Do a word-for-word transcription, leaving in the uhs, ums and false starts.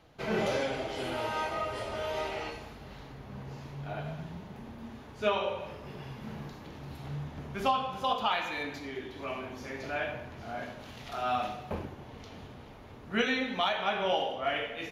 Uh, so this all this all ties into to what I'm going to say today. All right. Um, really, my my goal, right, is